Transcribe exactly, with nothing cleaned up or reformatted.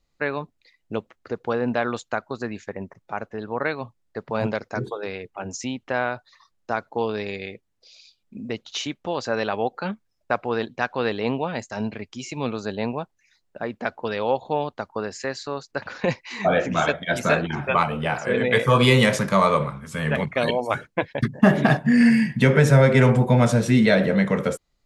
borrego, no te pueden dar los tacos de diferente parte del borrego. Te pueden dar taco de pancita, taco de, de chipo, o sea, de la boca, taco de, taco de lengua, están riquísimos los de lengua. Hay taco de ojo, taco de sesos, taco de... Vale, vale, quizá, ya está, quizá, ya, quizá vale, ya. suene, Empezó bien y ya se ha acabado mal, desde mi se punto de acabó vista. mal. Yo pensaba que era un poco más así, ya, ya me cortaste.